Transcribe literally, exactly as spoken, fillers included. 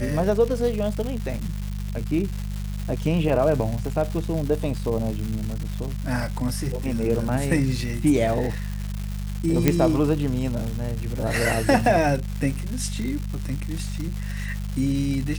Mas as outras regiões também tem. Aqui, aqui em geral é bom. Você sabe que eu sou um defensor, né, de Minas. Eu sou, ah, com certeza. Sou mineiro, mas fiel. E... Eu visto a blusa de Minas, né, de Brasília. Tem que vestir, pô, tem que vestir. E deixa